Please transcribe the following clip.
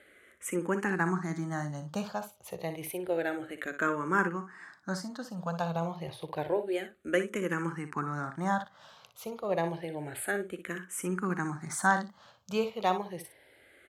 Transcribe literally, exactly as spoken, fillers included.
cincuenta gramos de harina de lentejas, setenta y cinco gramos de cacao amargo, doscientos cincuenta gramos de azúcar rubia, veinte gramos de polvo de hornear, cinco gramos de goma sántica, cinco gramos de sal, diez gramos de